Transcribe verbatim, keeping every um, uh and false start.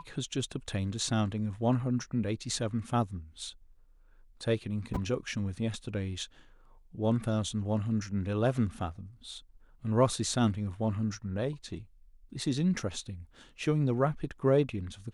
has just obtained a sounding of one hundred eighty-seven fathoms. Taken in conjunction with yesterday's one thousand one hundred eleven fathoms, and Ross's sounding of one hundred eighty, this is interesting, showing the rapid gradient of the